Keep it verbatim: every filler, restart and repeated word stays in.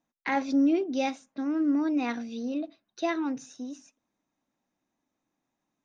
Avenue Gaston Monnerville, quarante-six,